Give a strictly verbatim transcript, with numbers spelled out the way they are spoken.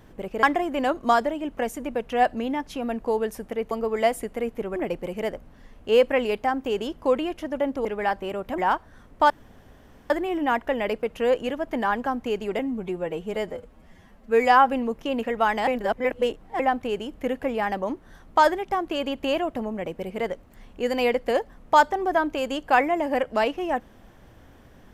அன்றைய தினம் மதுரையில் பிரசித்தி பெற்ற மீனாட்சி அம்மன் கோவில் சித்திரை பொங்க உள்ள சித்திரை திருவிழா நடைபெறுகிறது. ஏப்ரல் எட்டாம் தேதி கொடியேற்றத்துடன் திருவிழா தேரோட்டம் பதினேழு நாட்கள் நடைபெற்று இருபத்தி நான்காம் தேதியுடன் முடிவடைகிறது. விழாவின் முக்கிய நிகழ்வான ஏழாம் தேதி திருக்கல்யாணமும் பதினெட்டாம் தேதி தேரோட்டமும் நடைபெறுகிறது. இதனையடுத்து பத்தொன்பதாம் தேதி கள்ளழகர் வைகை